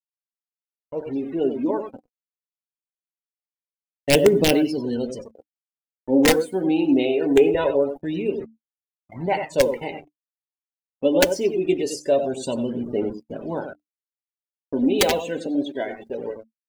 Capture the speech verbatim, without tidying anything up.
How can you feel your cup? Everybody's a little different. What works for me may or may not work for you. And that's okay. But let's see if we can discover some of the things that work. For me, I'll share some of the strategies that work